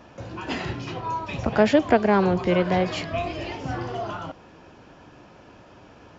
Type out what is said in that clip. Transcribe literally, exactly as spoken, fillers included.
покажи программу передач